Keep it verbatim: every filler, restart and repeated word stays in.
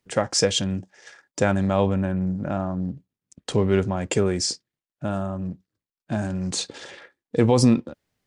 track session down in Melbourne and um, tore a bit of my Achilles. Um, and it wasn't